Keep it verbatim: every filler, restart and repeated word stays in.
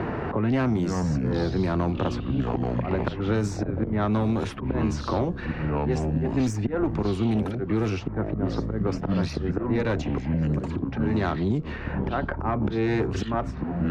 szkoleniami, z wymianą pracowników, ale także z wymianą studencką. Jest jednym z wielu porozumień, które Biuro Rzecznika Finansowego stara się zawierać i podpisywać z uczelniami, tak aby wzmacniać